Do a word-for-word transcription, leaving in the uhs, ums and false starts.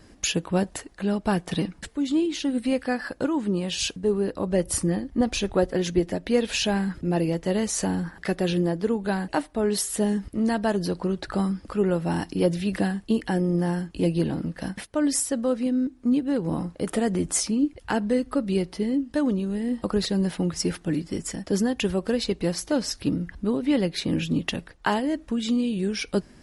Przykład Kleopatry. W późniejszych wiekach również były obecne, na przykład Elżbieta pierwsza, Maria Teresa, Katarzyna druga, a w Polsce na bardzo krótko królowa Jadwiga i Anna Jagiellonka. W Polsce bowiem nie było tradycji, aby kobiety pełniły określone funkcje w polityce. To znaczy w okresie piastowskim było wiele księżniczek, ale później już od